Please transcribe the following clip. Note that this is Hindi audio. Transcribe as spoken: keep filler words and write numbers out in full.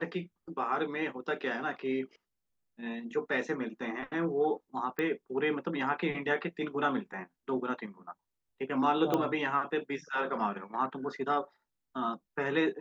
देखिए, बाहर में होता क्या है ना कि अ, जो पैसे मिलते हैं वो वहाँ पे पूरे मतलब यहाँ के इंडिया के तीन गुना मिलते हैं, दो गुना तीन गुना। ठीक है, मान लो तुम हाँ। अभी यहाँ पे बीस हजार कमा रहे हो, वहाँ तुमको सीधा अ, पहले